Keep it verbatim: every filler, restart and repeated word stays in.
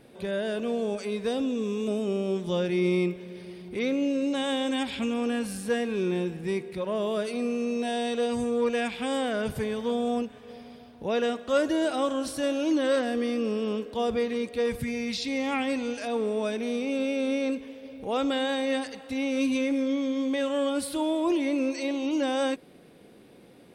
كانوا إذا منظرين إنا نحن نزلنا الذكر وإنا له لحافظون ولقد أرسلنا من قبلك في شيع الأولين وما يأتيهم من رسول إلا